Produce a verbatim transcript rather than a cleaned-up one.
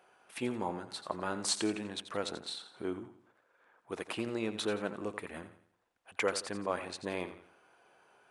A few moments, a man stood in his presence, who, with a keenly observant look at him, addressed him by his name.